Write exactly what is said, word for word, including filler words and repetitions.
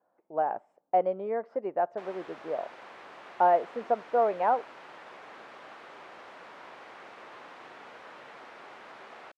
less. And in New York City, that's a really big deal. Uh, since I'm throwing out